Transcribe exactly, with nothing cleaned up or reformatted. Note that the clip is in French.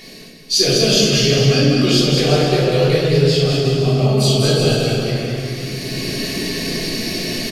Certains suggèrent même que son caractère d'organisation indépendante serait interprété.